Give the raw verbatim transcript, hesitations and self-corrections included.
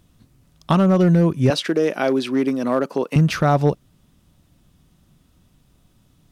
On another note, yesterday I was reading an article in Travel